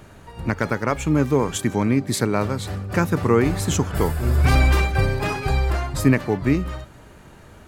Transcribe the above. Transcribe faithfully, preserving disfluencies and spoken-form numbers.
Να καταγράψουμε εδώ, στη Φωνή της Ελλάδας, κάθε πρωί στις οκτώ. Στην εκπομπή